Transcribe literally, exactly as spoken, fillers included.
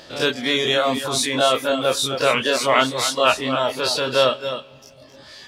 تدبير أنفسنا، فالنفس تعجز عن إصلاح ما فسدا.